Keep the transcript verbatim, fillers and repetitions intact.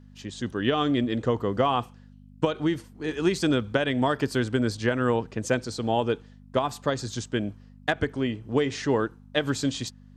she's super young in, in Coco Gauff. But we've, at least in the betting markets, there's been this general consensus of all that Gauff's price has just been epically way short ever since she's